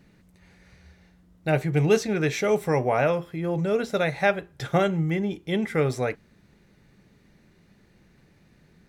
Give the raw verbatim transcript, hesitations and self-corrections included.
Now, if you've been listening to this show for a while, you'll notice that I haven't done many intros like